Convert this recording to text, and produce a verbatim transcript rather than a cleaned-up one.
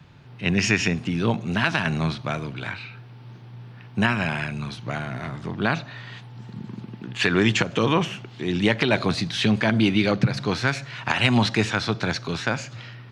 En ese sentido, nada nos va a doblar. Nada nos va a doblar. Se lo he dicho a todos, el día que la Constitución cambie y diga otras cosas, haremos que esas otras cosas